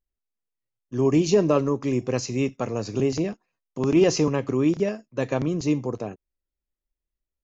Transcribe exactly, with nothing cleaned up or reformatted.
L'origen del nucli presidit per l'església podria ser una cruïlla de camins importants.